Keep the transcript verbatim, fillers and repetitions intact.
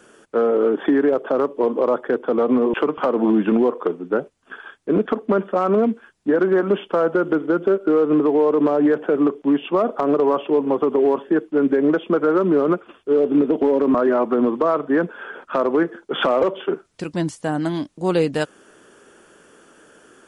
Suriya tarap ol raketalaryny uçurup harby güýjüni görkezdi-de. Indi Türkmenistanyň ýeri geldi ştaýda bizde de özümizi goruma ýeterlik güýç bar. Aňyra baş bolmasa da Orsiýet bilen deňleşmedegem ýöne özümizi goruma ýardymymyz bar diýen harby işaret şu. Türkmenistanyň golayda